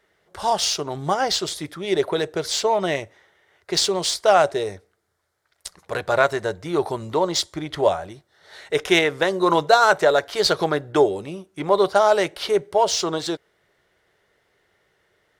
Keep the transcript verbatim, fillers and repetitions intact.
possono mai sostituire quelle persone che sono state preparate da Dio con doni spirituali e che vengono date alla Chiesa come doni, in modo tale che possono esercitare